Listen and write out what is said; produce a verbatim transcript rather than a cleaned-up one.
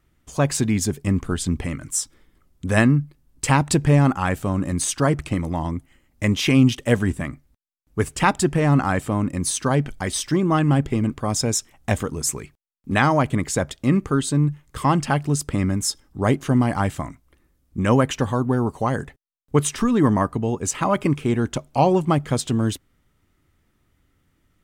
complexities of in-person payments. Then, Tap to Pay on iPhone and Stripe came along and changed everything. With Tap to Pay on iPhone and Stripe, I streamlined my payment process effortlessly. Now I can accept in-person, contactless payments right from my iPhone. No extra hardware required. What's truly remarkable is how I can cater to all of my customers